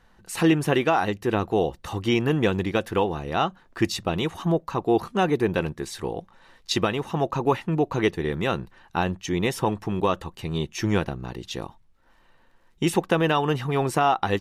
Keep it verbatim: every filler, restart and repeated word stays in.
살림살이가 알뜰하고 덕이 있는 며느리가 들어와야 그 집안이 화목하고 흥하게 된다는 뜻으로 집안이 화목하고 행복하게 되려면 안주인의 성품과 덕행이 중요하단 말이죠. 이 속담에 나오는 형용사